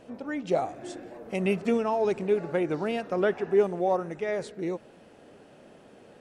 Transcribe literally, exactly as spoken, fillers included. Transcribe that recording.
Three jobs, and he's doing all they can do to pay the rent, the electric bill, and the water and the gas bill.